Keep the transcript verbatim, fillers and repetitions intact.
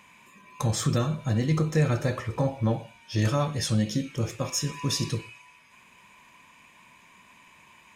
Quand soudain un hélicoptère attaque le campement, Gérard et son équipe doivent partir aussitôt.